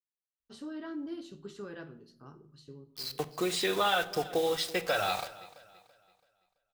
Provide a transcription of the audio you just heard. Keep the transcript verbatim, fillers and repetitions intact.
場所を選んで職種を選ぶんですか？仕事。職種は渡航してから